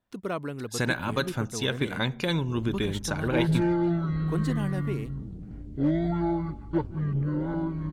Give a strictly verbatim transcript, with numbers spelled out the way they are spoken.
Seine Arbeit fand sehr viel Anklang und wurde in zahlreichen